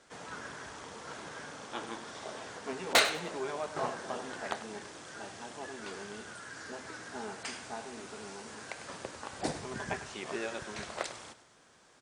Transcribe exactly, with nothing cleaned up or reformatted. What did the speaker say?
อย่างที่บอกว่าให้ดูให้ว่าตอนตอนที่ใส่ยังไงไหล่ซ้ายก็ต้องอยู่ตรงนี้แล้วอ่าที่ซ้ายต้องอยู่ตรงนั้นมันต้องแตกขีดเยอะๆตรงนี้